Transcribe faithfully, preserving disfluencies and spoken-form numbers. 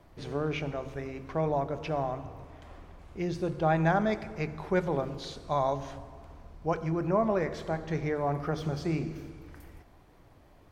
His version of the prologue of John is the dynamic equivalence of what you would normally expect to hear on Christmas Eve.